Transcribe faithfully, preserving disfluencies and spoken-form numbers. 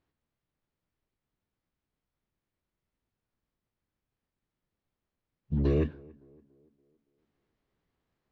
Nee.